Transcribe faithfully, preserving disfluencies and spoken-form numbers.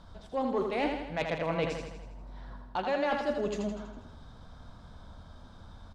उसको हम बोलते हैं मैकेट्रॉनिक्स। अगर मैं आपसे पूछूं